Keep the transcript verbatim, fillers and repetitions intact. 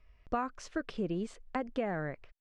Box for Kitties at Garrick.